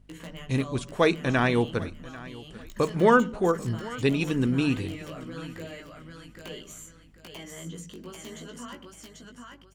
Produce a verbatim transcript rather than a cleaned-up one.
and it was quite an eye-opening. But more important than even the meeting,